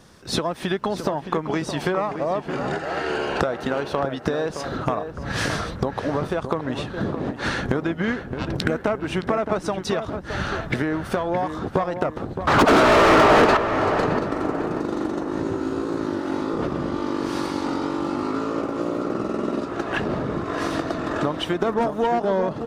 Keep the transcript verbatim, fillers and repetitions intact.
Sur un filet constant, un filet comme Brice il fait là, hop, tac, il arrive sur la vitesse, voilà. Donc on va faire comme lui. Et au début, la table, je vais pas la passer entière, je vais vous faire voir par étapes. Donc je vais d'abord voir euh,